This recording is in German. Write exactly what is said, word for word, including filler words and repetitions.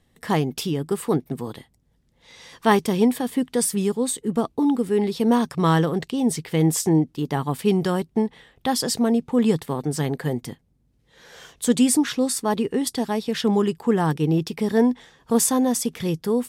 kein Tier gefunden wurde. Weiterhin verfügt das Virus über ungewöhnliche Merkmale und Gensequenzen, die darauf hindeuten, dass es manipuliert worden sein könnte. Zu diesem Schluss war die österreichische Molekulargenetikerin Rosanna Secreto